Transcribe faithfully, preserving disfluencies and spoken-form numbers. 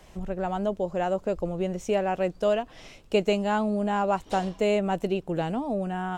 Estamos reclamando posgrados que, como bien decía la rectora, que tengan una bastante matrícula, ¿no? Una